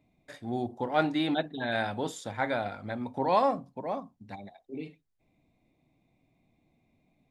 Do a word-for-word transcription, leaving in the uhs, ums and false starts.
والقرآن دي مادة، بص حاجة، ما- ما- قرآن قرآن انت هتقول ايه؟